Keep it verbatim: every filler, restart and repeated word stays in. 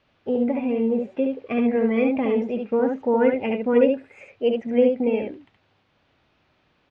In the Hellenistic and Roman times it was called Apollix, its Greek name.